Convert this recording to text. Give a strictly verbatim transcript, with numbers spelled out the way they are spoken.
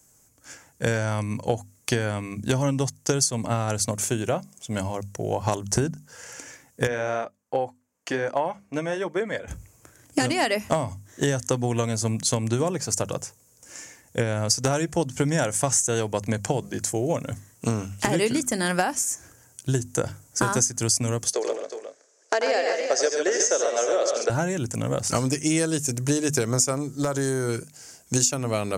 Um, och um, jag har en dotter som är snart fyra, som jag har på halvtid. Uh, och uh, ja, nej, men jag jobbar ju mer. Ja, det gör du. Ja, i ett av bolagen som, som du, Alex, har startat. Uh, så det här är ju poddpremiär fast jag har jobbat med podd i två år nu. Mm. Är, är du lite nervös? Lite. Så ja. att jag sitter och snurrar på stolen. Ja, det gör det. Alltså jag blir sällan nervös, men det här är lite nervöst. Ja, men det är lite, det blir lite det. Men sen lär det ju, vi känner varandra